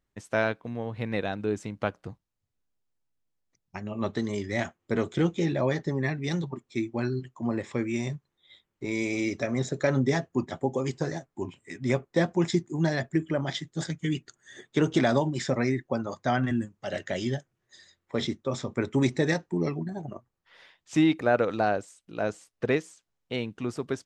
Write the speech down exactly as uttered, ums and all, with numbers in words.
está como generando ese impacto. Ah, no, no tenía idea, pero creo que la voy a terminar viendo porque igual como le fue bien. Eh, también sacaron Deadpool, tampoco he visto Deadpool. Eh, Dead- Deadpool sí es una de las películas más chistosas que he visto. Creo que la dos me hizo reír cuando estaban en el paracaídas, fue chistoso. ¿Pero tú viste Deadpool alguna o no? Sí, claro, las, las tres, e incluso pues